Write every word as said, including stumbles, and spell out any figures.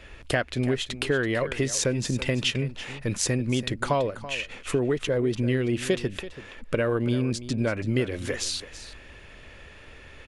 Captain wished to carry out his son's intention and send me to college, for which I was nearly fitted, but our means did not admit of this.